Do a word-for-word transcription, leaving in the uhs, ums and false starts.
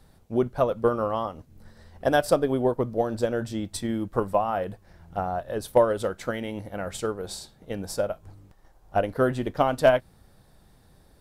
wood pellet burner on. And that's something we work with Borns Energy to provide uh, as far as our training and our service in the setup. I'd encourage you to contact